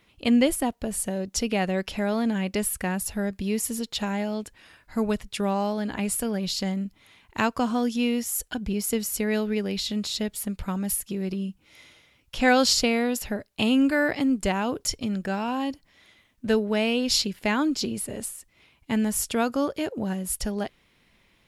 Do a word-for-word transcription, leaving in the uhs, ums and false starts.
In this episode, together, Carol and I discuss her abuse as a child, her withdrawal and isolation, alcohol use, abusive serial relationships, and promiscuity. Carol shares her anger and doubt in God, the way she found Jesus, and the struggle it was to let